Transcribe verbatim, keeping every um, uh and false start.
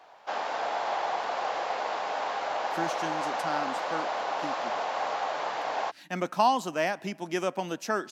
Christians at times hurt people. And because of that, people give up on the church.